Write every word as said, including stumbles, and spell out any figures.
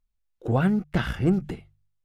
¿Cuánta gente?